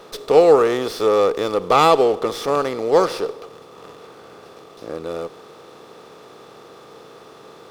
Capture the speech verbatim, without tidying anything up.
stories uh, in the Bible concerning worship. And uh,